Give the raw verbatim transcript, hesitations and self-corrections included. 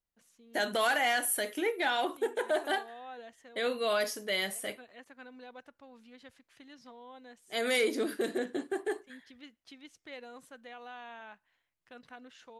Você Assim, adora essa? Que legal. sim, essa eu adoro. Essa é Eu uma. gosto dessa. Essa, essa quando a mulher bota pra ouvir, eu já fico felizona, É assim. mesmo? Sim, tive, tive esperança dela cantar no show